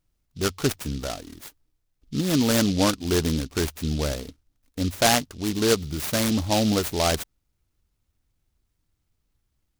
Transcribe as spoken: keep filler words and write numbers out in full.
They're Christian values. Me and Lynn weren't living a Christian way. In fact, we lived the same homeless life